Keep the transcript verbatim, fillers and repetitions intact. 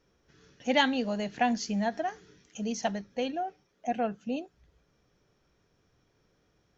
Era amigo de Frank Sinatra, Elizabeth Taylor, Errol Flynn.